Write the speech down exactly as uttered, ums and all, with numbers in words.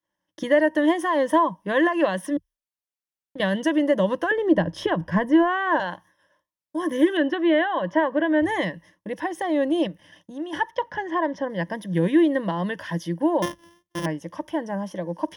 기다렸던 회사에서 연락이 왔습니다. 면접인데 너무 떨립니다. 취업 가즈와. 와, 내일 면접이에요. 자, 그러면은 우리 팔사이오님 이미 합격한 사람처럼 약간 좀 여유 있는 마음을 가지고 제가 이제 커피 한잔 하시라고 커피